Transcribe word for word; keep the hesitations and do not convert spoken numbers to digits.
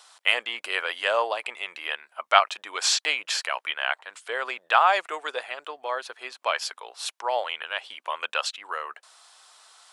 Andy gave a yell like an Indian, about to do a stage scalping act, and fairly dived over the handlebars of his bicycle, sprawling in a heap on the dusty road.